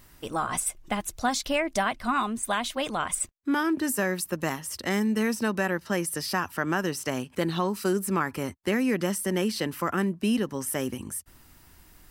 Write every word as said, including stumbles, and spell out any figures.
weight loss. That's plushcare.com slash weight loss. Mom deserves the best, and there's no better place to shop for Mother's Day than Whole Foods Market. They're your destination for unbeatable savings.